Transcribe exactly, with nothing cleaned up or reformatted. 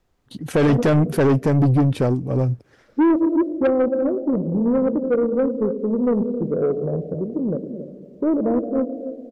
Felekten felekten bir gün çal falan. Dünyada televizyon sesi bilinmemiş gibi öğretmen, bildin mi? Böyle ben